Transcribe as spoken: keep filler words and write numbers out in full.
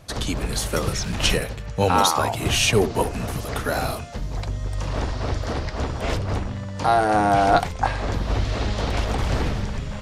Keeping his fellas in check, almost Ow. like he's showboating for the crowd. Uh...